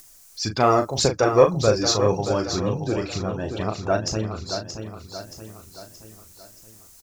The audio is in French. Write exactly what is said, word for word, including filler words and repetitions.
C'est un concept album basé sur le roman éponyme de l'écrivain américain Dan Simmons.